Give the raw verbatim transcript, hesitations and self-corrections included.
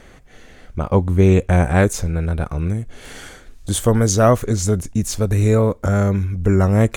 maar ook weer uh, uitzenden naar de ander. Dus voor mezelf is dat iets wat heel um, belangrijk